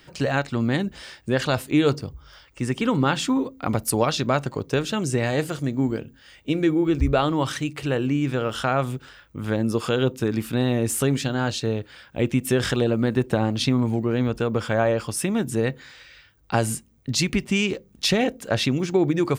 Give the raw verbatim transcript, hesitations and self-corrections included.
לאט לומד, זה איך להפעיל אותו. כי זה כאילו משהו, בצורה שבה אתה כותב שם, זה ההפך מגוגל. אם בגוגל דיברנו הכי כללי ורחב, ואני זוכרת לפני עשרים שנה שהייתי צריך ללמד את האנשים המבוגרים יותר בחיי איך עושים את זה, אז ג'י פי טי צ'אט, השימוש בו הוא בדיוק